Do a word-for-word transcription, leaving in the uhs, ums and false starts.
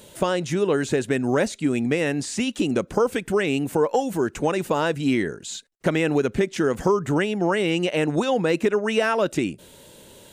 Fine Jewelers has been rescuing men seeking the perfect ring for over twenty-five years. Come in with a picture of her dream ring and we'll make it a reality.